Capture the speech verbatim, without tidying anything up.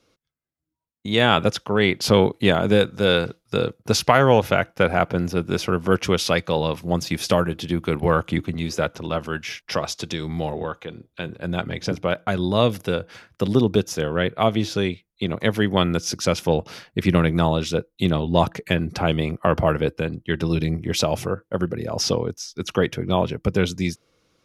Yeah, that's great. So yeah, the the the the spiral effect that happens of this sort of virtuous cycle of once you've started to do good work, you can use that to leverage trust to do more work, and and and that makes sense. But I love the the little bits there, right? Obviously, you know, everyone that's successful, if you don't acknowledge that, you know, luck and timing are a part of it, then you're deluding yourself or everybody else. So it's it's great to acknowledge it. But there's these